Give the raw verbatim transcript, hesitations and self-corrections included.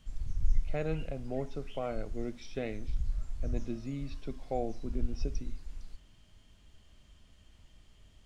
Cannon and mortar fire were exchanged, and the disease took hold within the city.